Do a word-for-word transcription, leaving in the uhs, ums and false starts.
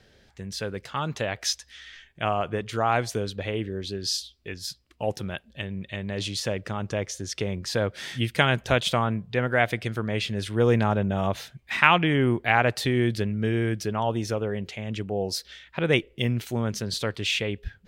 And so the context uh, that drives those behaviors is is ultimate. And and as you said, context is king. So you've kind of touched on demographic information is really not enough. How do attitudes and moods and all these other intangibles, how do they influence and start to shape